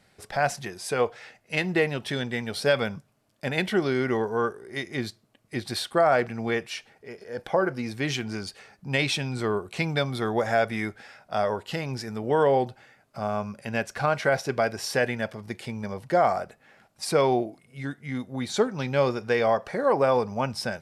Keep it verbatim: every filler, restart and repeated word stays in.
passages. So in Daniel two and Daniel seven, an interlude or, or is is described in which a part of these visions is nations or kingdoms or what have you, uh, or kings in the world, um, and that's contrasted by the setting up of the kingdom of God. So you you we certainly know that they are parallel in one sense.